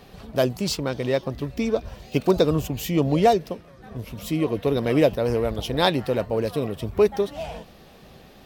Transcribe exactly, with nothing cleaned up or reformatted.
de altísima calidad constructiva, que cuenta con un subsidio muy alto, un subsidio que otorga Mevira a través del Gobierno Nacional y toda la población en los impuestos,